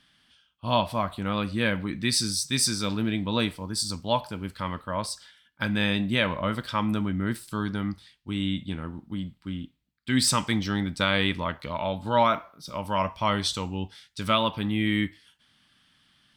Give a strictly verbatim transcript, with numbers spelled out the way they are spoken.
oh fuck, you know, like, yeah, we, this is this is a limiting belief, or this is a block that we've come across, and then yeah, we overcome them, we move through them, we you know we we do something during the day, like I'll write I'll write a post, or we'll develop a new